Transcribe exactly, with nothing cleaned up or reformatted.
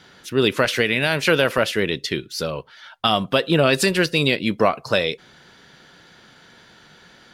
It's really frustrating. And I'm sure they're frustrated too. So, um, but, you know, it's interesting that you brought Clay.